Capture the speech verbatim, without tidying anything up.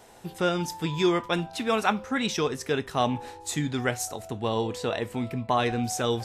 firms for Europe, and to be honest, I'm pretty sure it's going to come to the rest of the world so everyone can buy themselves